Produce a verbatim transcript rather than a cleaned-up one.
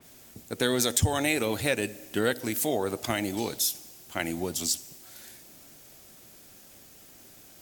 that there was a tornado headed directly for the Piney Woods. Piney Woods was